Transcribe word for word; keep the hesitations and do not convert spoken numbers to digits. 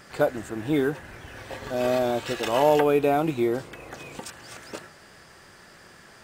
Cutting from here, uh, take it all the way down to here.